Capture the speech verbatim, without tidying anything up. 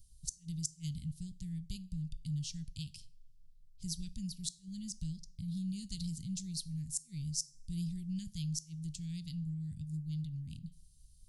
side of his head and felt there a big bump and a sharp ache. His weapons were still in his belt, and he knew that his injuries were not serious, but he heard nothing save the drive and roar of the wind and rain.